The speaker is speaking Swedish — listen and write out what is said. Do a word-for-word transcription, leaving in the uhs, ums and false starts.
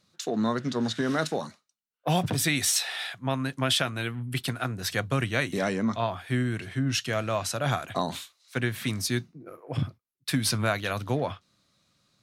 två, men man vet inte vad man ska göra med tvåan. Ja, precis. Man, man känner vilken ände ska jag börja i. Jajamän. Ja, hur, hur ska jag lösa det här? Ja. För det finns ju oh, tusen vägar att gå.